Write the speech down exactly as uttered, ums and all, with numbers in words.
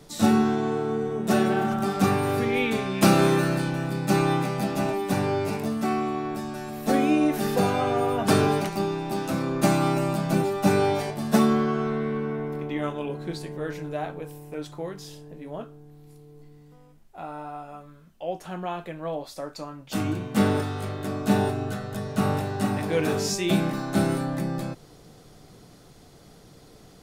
Acoustic version of that with those chords if you want. Um, Old Time Rock and Roll starts on G and go to C,